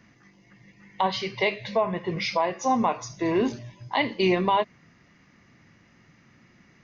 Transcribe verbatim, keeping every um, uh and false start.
Architekt war mit dem Schweizer Max Bill ein ehemaliger